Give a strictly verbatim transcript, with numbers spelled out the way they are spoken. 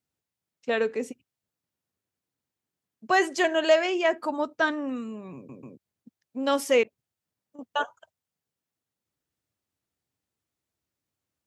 Claro que sí. Pues yo no le veía como tan, no sé, tan-